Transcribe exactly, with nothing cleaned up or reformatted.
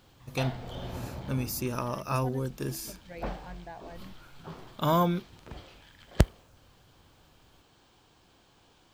Again, let me see how I'll word this. Right on that one. Um.